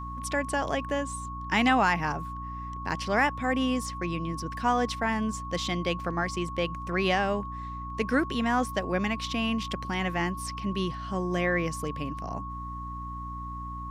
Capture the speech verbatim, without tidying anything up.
it starts out like this? I know I have. Bachelorette parties, reunions with college friends, the shindig for Marcy's big three oh. The group emails that women exchange to plan events can be hilariously painful.